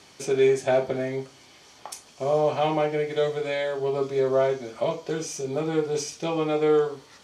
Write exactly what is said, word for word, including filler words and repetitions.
Is happening. Oh, how am I going to get over there? Will there be a ride? Oh, there's another, there's still another